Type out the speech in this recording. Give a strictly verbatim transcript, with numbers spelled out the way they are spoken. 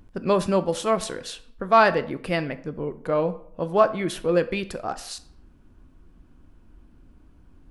But most noble sorceress, provided you can make the boat go, of what use will it be to us?